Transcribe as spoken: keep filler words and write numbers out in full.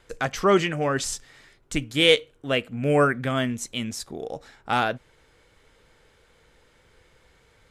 a Trojan horse to get like more guns in school. Uh,